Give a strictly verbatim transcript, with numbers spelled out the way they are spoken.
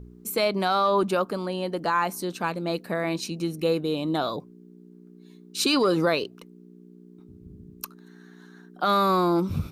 said no jokingly, and the guy still tried to make her, and she just gave in. No, she was raped. Um,